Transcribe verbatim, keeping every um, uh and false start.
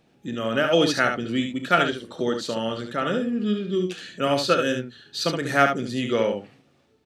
You know, and that always happens. We we kind of just record songs and kind of, and all of a sudden something happens and you go,